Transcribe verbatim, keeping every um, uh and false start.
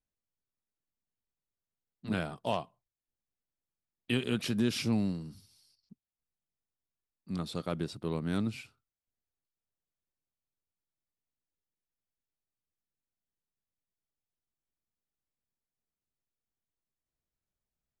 É, ó, eu, eu te deixo um, na sua cabeça pelo menos.